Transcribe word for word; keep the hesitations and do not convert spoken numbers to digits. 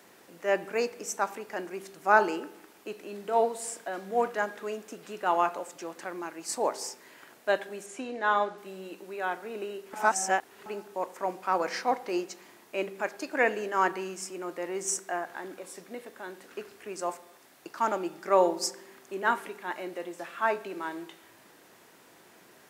the Great East African Rift Valley, it endows uh, more than twenty gigawatt of geothermal resource. But we see now the, we are really suffering from power shortage, and particularly nowadays, you know, there is uh, an, a significant increase of economic growth in Africa, and there is a high demand